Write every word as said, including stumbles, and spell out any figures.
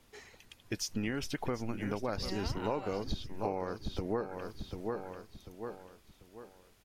Its nearest equivalent in the West is "logos" or "the word".